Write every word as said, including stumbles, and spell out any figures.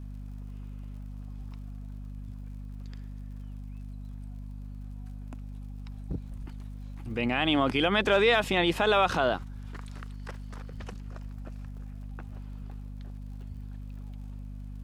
Venga, ánimo, kilómetro diez al finalizar la bajada.